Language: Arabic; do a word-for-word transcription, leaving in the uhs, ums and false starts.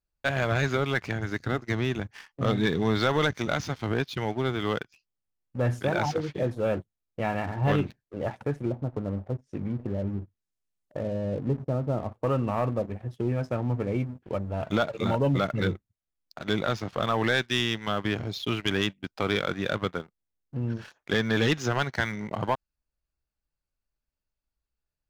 آه، انا عايز اقول لك يعني ذكريات جميله. آه، مم. وزي ما بقول لك للاسف ما بقتش موجوده دلوقتي. بس انا عايز للاسف اسال يعني. سؤال، يعني قول هل لي. الاحساس اللي احنا كنا بنحس بيه في العيد آه لسه مثلا اطفال النهارده بيحسوا بيه مثلا هم في العيد، ولا لا لا الموضوع لا مختلف؟ لل- للاسف انا اولادي ما بيحسوش بالعيد بالطريقه دي ابدا. مم. لان العيد زمان كان عباره